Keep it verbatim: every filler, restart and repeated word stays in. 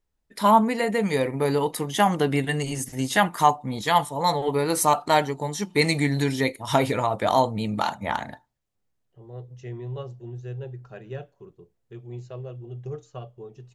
Tahammül edemiyorum. Böyle oturacağım da birini izleyeceğim, kalkmayacağım falan. O böyle saatlerce konuşup beni güldürecek. Hayır abi, almayayım ben yani. Ama Cem Yılmaz bunun üzerine bir kariyer kurdu. Ve bu insanlar bunu dört saat boyunca